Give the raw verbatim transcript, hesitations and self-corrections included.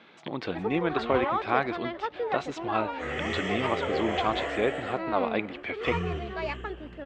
Unternehmen des heutigen Tages und das ist mal ein Unternehmen, was wir so im Chargex selten hatten, aber eigentlich perfekt.